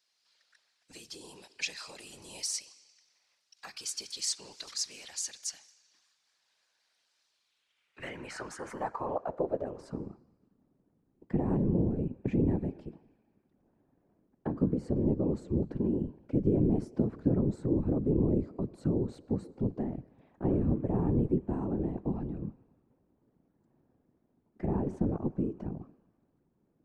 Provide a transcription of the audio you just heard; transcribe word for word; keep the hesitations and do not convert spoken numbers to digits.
Vidím, že chorý nie si. Aký ste ti smútok zviera srdce. Veľmi som sa zľakol a povedal som: Kráľ môj, ži na veky. Ako by som nebol smutný, keď je mesto, v ktorom sú hroby mojich otcov, spustnuté a jeho brány vypálené ohňom. Kráľ sa ma opýtal: